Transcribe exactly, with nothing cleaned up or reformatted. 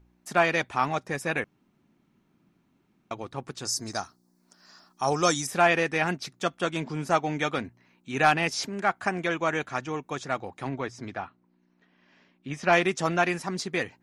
이스라엘의 방어 태세를 하고 덧붙였습니다. 아울러 이스라엘에 대한 직접적인 군사 공격은 이란에 심각한 결과를 가져올 것이라고 경고했습니다. 이스라엘이 전날인 삼십 일